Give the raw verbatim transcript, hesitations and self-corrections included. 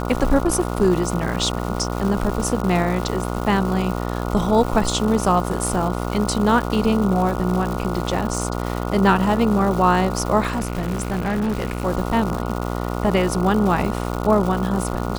If the purpose of food is nourishment, and the purpose of marriage is the family, the whole question resolves itself into not eating more than one can digest, and not having more wives or husbands than are needed for the family, that is, one wife or one husband.